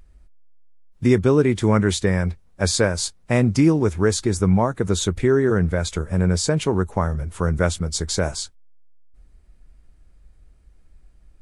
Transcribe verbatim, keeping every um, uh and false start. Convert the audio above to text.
The ability to understand, assess, and deal with risk is the mark of the superior investor and an essential requirement for investment success.